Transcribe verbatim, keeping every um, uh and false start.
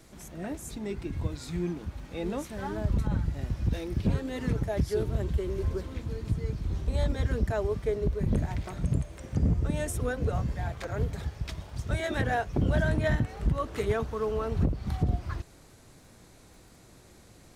Yes, Chineke cause you know. You know? Thank you. America Jova Kenigwe. America Wokenigwe Kata. Oh yes, when we of that Toronto. Oh yeah, Mera, where on ya? Okay, you're for one.